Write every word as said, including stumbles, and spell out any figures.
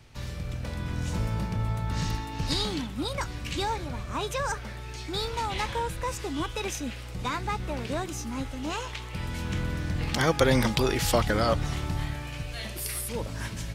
いいのいいの、料理は愛情。みんなお腹を空かして待ってるし、頑張ってお料理しないとね。I hope I didn't completely fuck it up. そうだな。